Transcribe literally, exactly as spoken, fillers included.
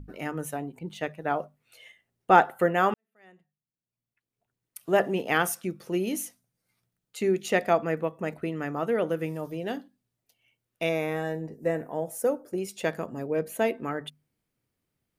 on Amazon. You can check it out. But for now, my friend, let me ask you, please, to check out my book, My Queen, My Mother, A Living Novena. And then also, please check out my website, Marge.